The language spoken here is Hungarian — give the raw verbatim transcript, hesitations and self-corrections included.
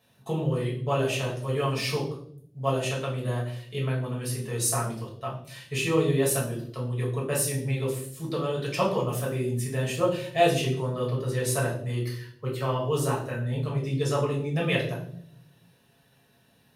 komoly baleset, vagy olyan sok baleset, amire én megmondom őszintén, hogy számítottam. És jó, hogy eszembe jutottam, hogy akkor beszéljünk még a futam előtt a csatornafedél incidensről. Ez is egy gondolatot azért szeretnék, hogyha hozzátennénk, amit igazából én nem értem.